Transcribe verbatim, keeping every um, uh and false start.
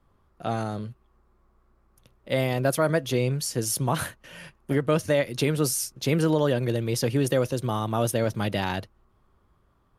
Um, and that's where I met James. His mom, we were both there. James was James is a little younger than me, so he was there with his mom. I was there with my dad.